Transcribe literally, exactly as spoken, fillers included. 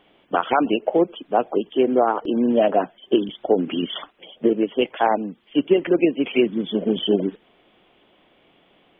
bahambe ekhoti bagwetshelwa iminyaka eyisikhombisa bebesekhami sithe lokhu ezihlezi izukuzuku